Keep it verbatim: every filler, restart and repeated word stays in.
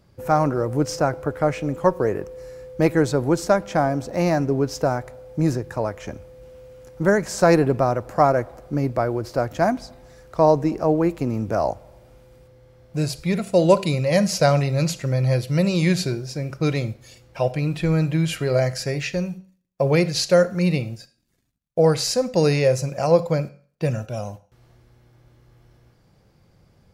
Founder of Woodstock Percussion Incorporated, makers of Woodstock Chimes and the Woodstock Music Collection. I'm very excited about a product made by Woodstock Chimes called the Awakening Bell. This beautiful looking and sounding instrument has many uses, including helping to induce relaxation, a way to start meetings, or simply as an eloquent dinner bell.